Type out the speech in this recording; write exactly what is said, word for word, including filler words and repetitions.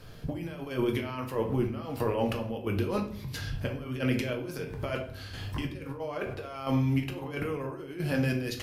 We know where we're going for, we've known for a long time what we're doing and where we're going to go with it. But you did right, um, you talk about Uluru and then there's